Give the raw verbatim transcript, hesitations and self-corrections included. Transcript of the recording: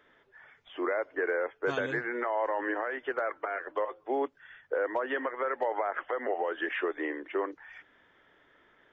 صورت گرفت به دلیل ناآرامی هایی که در بغداد بود. ما یه مقدار با وقفه مواجه شدیم، چون